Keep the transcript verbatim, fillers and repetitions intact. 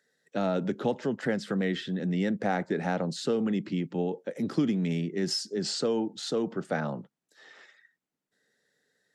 uh, the cultural transformation and the impact it had on so many people, including me, is is so so profound.